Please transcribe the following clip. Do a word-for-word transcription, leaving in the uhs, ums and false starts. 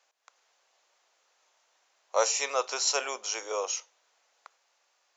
афина ты салют живешь